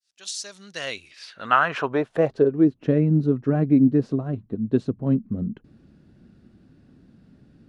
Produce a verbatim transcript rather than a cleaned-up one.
Just seven days, and I shall be fettered with chains of dragging dislike and disappointment.